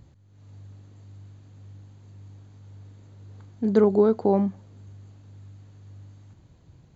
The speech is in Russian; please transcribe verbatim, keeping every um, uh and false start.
другой ком